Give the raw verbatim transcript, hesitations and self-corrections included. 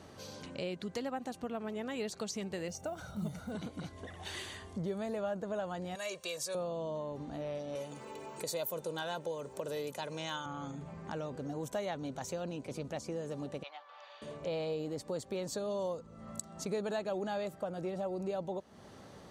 Eh, ¿Tú te levantas por la mañana y eres consciente de esto? Yo me levanto por la mañana y pienso eh, que soy afortunada por, por dedicarme a, a lo que me gusta y a mi pasión, y que siempre ha sido desde muy pequeña. Eh, y después pienso, sí que es verdad que alguna vez cuando tienes algún día un poco